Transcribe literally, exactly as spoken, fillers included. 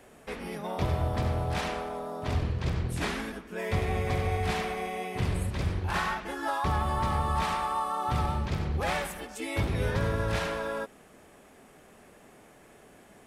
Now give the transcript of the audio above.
Take me home to the place I belong, West Virginia.